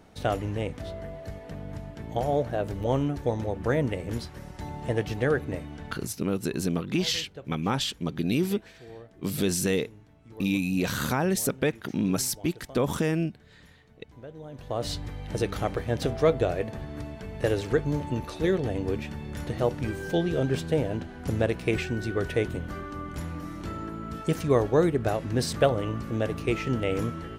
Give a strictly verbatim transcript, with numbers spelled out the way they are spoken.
sounding names. All have one or more brand names and a generic name. זאת אומרת, זה, זה מרגיש ממש מגניב, וזה יכל לספק מספיק תוכן. Medline Plus has a comprehensive drug guide that is written in clear language to help you fully understand the medications you are taking. If you are worried about misspelling the medication name